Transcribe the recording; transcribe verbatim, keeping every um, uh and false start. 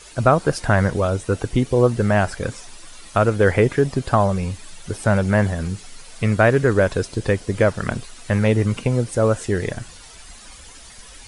About this time it was that the people of Damascus, out of their hatred to Ptolemy, the son of Menhem, invited Aretas to take the government, and made him king of Celesyria.